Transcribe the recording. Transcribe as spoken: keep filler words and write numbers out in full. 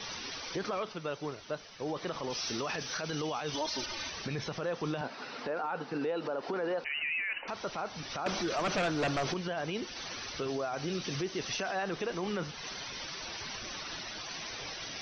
يطلع يقعد في البلكونه بس. هو كده خلاص الواحد خد اللي هو عايزه اصلا من السفريه كلها، قعده اللي هي البلكونه ديت. حتى ساعات ساعات مثلا لما نكون زهقانين وقاعدين في البيت في الشقه يعني وكده، نقوم ننزل